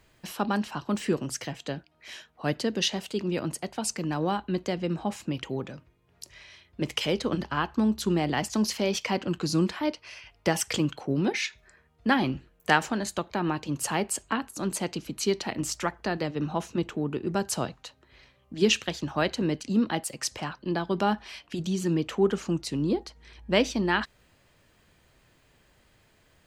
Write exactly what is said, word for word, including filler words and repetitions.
Verband Fach- und Führungskräfte. Heute beschäftigen wir uns etwas genauer mit der Wim Hof Methode. Mit Kälte und Atmung zu mehr Leistungsfähigkeit und Gesundheit? Das klingt komisch? Nein, davon ist Doktor Martin Zeitz, Arzt und zertifizierter Instructor der Wim Hof Methode, überzeugt. Wir sprechen heute mit ihm als Experten darüber, wie diese Methode funktioniert, welche Nachteile